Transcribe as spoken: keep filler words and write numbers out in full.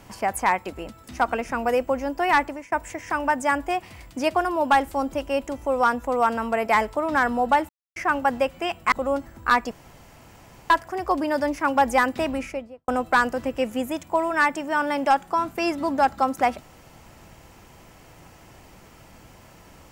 আছে আরটিভি। সকালের সংবাদ এই পর্যন্তই। আরটিভির সবশেষ সংবাদ জানতে যে কোনো মোবাইল ফোন থেকে two four one four one নম্বরে ডায়াল করুন আর মোবাইল সংবাদ দেখতে করুন আরটিভি। তাৎক্ষণিক ও বিনোদন সংবাদ জানতে বিশ্বের যে কোনো প্রান্ত থেকে ভিজিট করুন আর TV online dot com, Facebook dot com slash